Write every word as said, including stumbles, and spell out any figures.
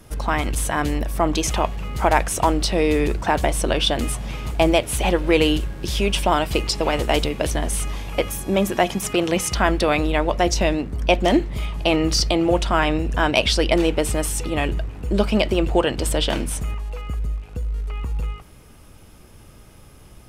Clients um, from desktop products onto cloud-based solutions, and that's had a really huge flow-on effect to the way that they do business. It means that they can spend less time doing, you know, what they term admin, and and more time um, actually in their business, you know, looking at the important decisions.